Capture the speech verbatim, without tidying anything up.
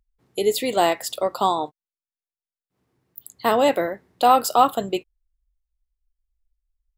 it is relaxed or calm. However, dogs often become